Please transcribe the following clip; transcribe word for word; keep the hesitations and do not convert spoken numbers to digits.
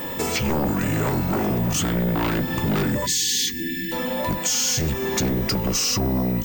Fury arose in my place. It seeped into the soul